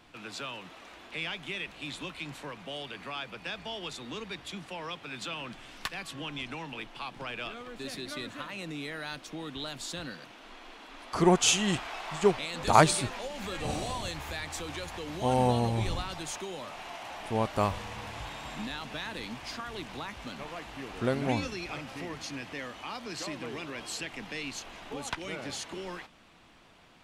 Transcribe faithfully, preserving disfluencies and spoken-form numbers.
of the zone. Hey, I get it. He's looking for a ball to drive, but that ball was a little bit too far up in the zone. That's one you normally pop right up. This is hit high in the air out toward left center. 그렇지. 이쪽 나이스. 어. 좋았다. Now batting, Charlie Blackmon. Blackmon. Really unfortunate there. Obviously, the runner at second base was going to score.